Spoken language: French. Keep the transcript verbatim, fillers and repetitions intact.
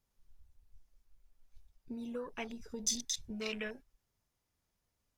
Milo Aligrudić naît le .